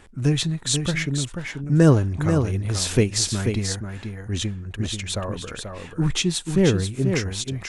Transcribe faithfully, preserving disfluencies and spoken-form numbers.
There's an expression, There's an expression of, of melancholy, melancholy in his face, my dear, my dear, resumed Mister Sowerberry, which is very, very interesting.